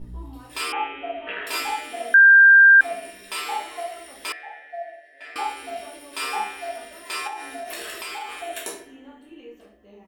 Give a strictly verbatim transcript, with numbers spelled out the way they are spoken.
ले सकते हैं।